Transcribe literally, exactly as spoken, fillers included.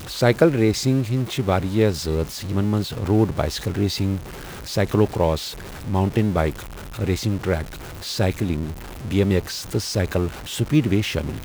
Cycle racing ہٕنٛدۍ چھِ واریاہ زٲژ یِمن منٛز road bicycle racing, cyclo cross, mountain bike racing track cycling, B M x تہٕ سائیکل سپیڈ وے شٲمِل چھِ۔